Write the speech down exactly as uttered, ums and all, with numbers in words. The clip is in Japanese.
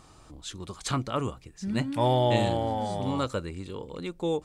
仕事がちゃんとあるわけですね。えー、その中で非常にこ